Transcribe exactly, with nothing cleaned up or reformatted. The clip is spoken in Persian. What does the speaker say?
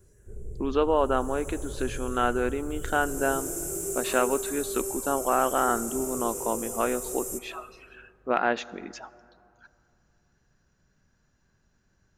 روزا با آدمایی که دوستشون نداری میخندم و شبا توی سکوتم غرق اندوه و ناکامی‌های خود میشم و اشک میریزم.